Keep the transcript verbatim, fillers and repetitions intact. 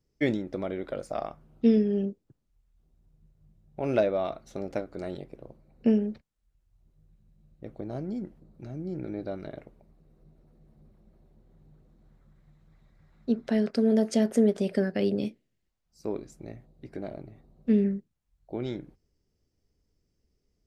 じゅうにん泊まれるからさ、うん本来はそんな高くないんやけど。うん。うん。いや、これ何人、何人の値段なんやろ。いっぱいお友達集めていくのがいいね。そうですね。行くならね。うん。ごにん。